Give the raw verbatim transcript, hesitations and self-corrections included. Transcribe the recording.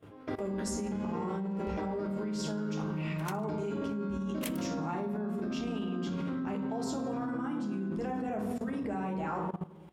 focusing on the power of research, on how it can be a driver for change, I also want to remind you that I've got a free guide out